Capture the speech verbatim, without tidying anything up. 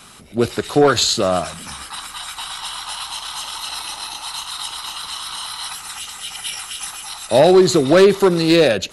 with the coarse uh, always away from the edge.